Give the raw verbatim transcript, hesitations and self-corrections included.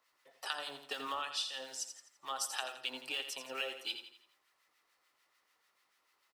At that time, the Martians must have been getting ready.